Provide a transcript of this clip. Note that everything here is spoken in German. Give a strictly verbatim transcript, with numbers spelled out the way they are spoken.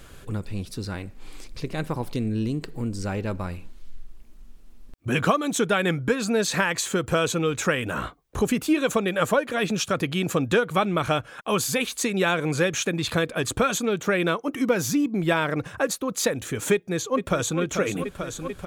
unabhängig zu sein. Klick einfach auf den Link und sei dabei. Willkommen zu deinem Business Hacks für Personal Trainer. Profitiere von den erfolgreichen Strategien von Dirk Wannmacher aus sechzehn Jahren Selbstständigkeit als Personal Trainer und über sieben Jahren als Dozent für Fitness und Personal Training.